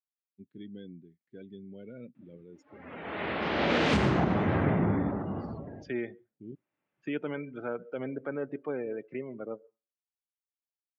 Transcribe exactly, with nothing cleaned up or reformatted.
Un crimen de que alguien muera, la verdad es que Sí. ¿Tú? Sí, yo también, o sea, también depende del tipo de de crimen, ¿verdad?